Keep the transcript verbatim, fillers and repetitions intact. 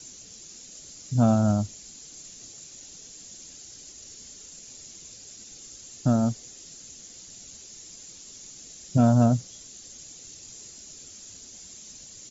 हाँ हाँ हाँ हाँ